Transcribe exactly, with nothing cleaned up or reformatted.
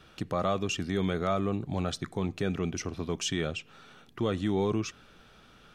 και η παράδοση δύο μεγάλων μοναστικών κέντρων της Ορθοδοξίας, του Αγίου Όρους